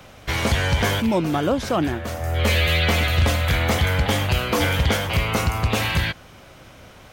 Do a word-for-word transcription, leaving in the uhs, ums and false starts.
Montmeló sona.